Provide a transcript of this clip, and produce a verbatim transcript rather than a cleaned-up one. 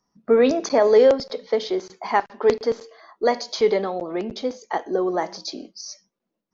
Green-talused fishes have greatest latitudinal ranges at low latitudes.